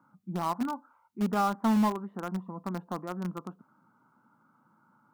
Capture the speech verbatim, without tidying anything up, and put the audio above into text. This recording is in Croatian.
javno i da samo malo više razmišljam o tome što objavljam, zato što